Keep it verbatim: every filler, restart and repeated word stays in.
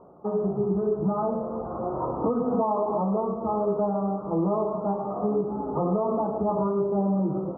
To be here tonight. First of all, I love Charlie Brown. I love Maxie. I love my cabaret family.